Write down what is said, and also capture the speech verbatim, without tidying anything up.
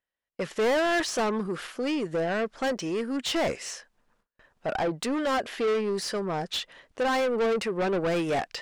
If there are some who flee, there are plenty who chase. But I do not fear you so much that I am going to run away yet.